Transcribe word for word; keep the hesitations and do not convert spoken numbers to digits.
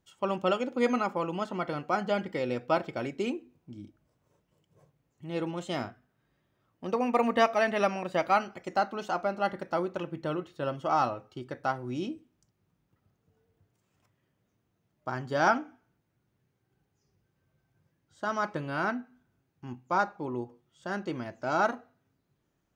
volume balok itu bagaimana? Volume sama dengan panjang dikali lebar dikali tinggi. Ini rumusnya. Untuk mempermudah kalian dalam mengerjakan, kita tulis apa yang telah diketahui terlebih dahulu di dalam soal. Diketahui panjang sama dengan empat puluh sentimeter